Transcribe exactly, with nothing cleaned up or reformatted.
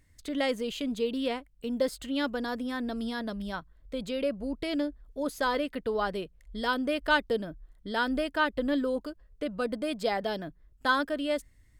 sterilization जेह्ड़ी ऐ इंडस्ट्रियां बना दियां नमियां नमियां ते जेह्ड़े बूह्टे न ओह् सारे कटोआ दे लांदे घट्ट न लांदे घट्ट न लोक ते बढदे जैदा न तां करियै